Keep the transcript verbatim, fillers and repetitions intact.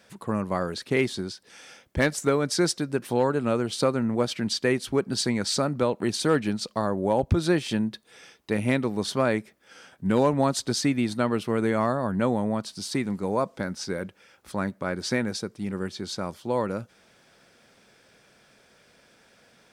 coronavirus cases. Pence, though, insisted that Florida and other southern and western states witnessing a Sunbelt resurgence are well positioned to handle the spike. No one wants to see these numbers where they are, or no one wants to see them go up, Pence said, flanked by DeSantis at the University of South Florida.